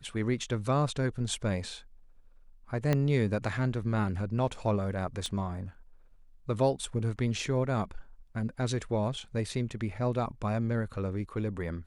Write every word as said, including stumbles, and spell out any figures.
as we reached a vast open space. I then knew that the hand of man had not hollowed out this mine. The vaults would have been shored up, and as it was, they seemed to be held up by a miracle of equilibrium.